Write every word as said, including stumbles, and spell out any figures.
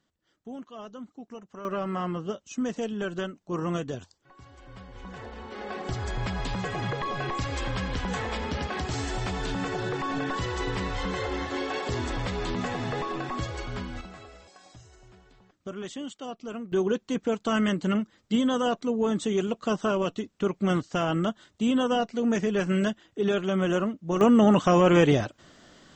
Bugünkü Adam Hukukları programmamyzy şu meselelerden gurrun eder. Birleşen Ştatlaryň Döwlet Departamentiniň din azatlygy boýunça ýyllyk kasabaty Türkmenistanyna din azatlygy meselesinde ilerlemelerin bolanlygyny habar berýär.